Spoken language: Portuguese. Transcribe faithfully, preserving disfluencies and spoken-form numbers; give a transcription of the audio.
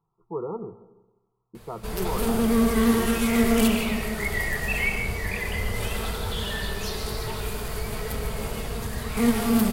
por ano? E sabia o horário?